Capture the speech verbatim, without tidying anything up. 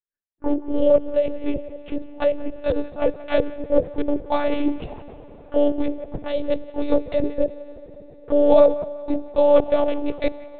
What they think is maybe associated with a wage, or with payment for your benefit, or with ongoing effects.